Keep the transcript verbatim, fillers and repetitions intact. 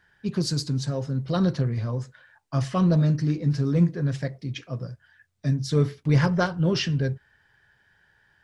ecosystems health and planetary health are fundamentally interlinked and affect each other. And so if we have that notion that